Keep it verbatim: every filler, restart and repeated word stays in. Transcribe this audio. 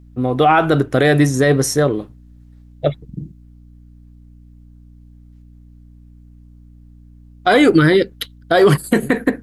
الموضوع عدى بالطريقة دي ازاي بس يلا. ايوه ما هي. ايوه.